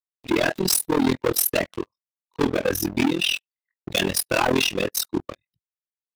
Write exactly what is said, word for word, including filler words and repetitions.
Prijateljstvo je kot steklo, ko ga razbiješ, ga ne spraviš več skupaj.